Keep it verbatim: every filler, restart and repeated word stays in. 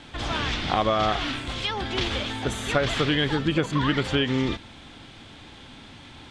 Aber das heißt natürlich nicht, dass ich das gewinne, deswegen